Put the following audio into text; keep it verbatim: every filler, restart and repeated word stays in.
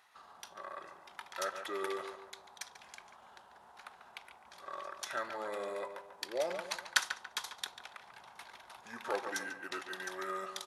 uh, actor, uh, camera one. You probably edit anywhere.